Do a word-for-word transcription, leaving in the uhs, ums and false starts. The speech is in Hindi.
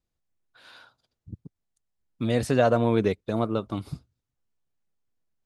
मेरे से ज्यादा मूवी देखते हो मतलब तुम।